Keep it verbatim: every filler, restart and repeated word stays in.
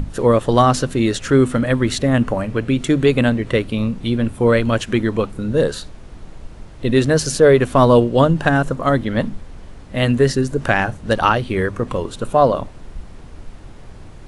or a philosophy is true from every standpoint would be too big an undertaking even for a much bigger book than this. It is necessary to follow one path of argument, and this is the path that I here propose to follow.